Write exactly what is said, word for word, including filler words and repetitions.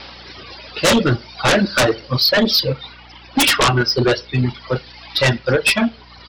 Kelvin, Fahrenheit or Celsius? Which one is the best unit for temperature?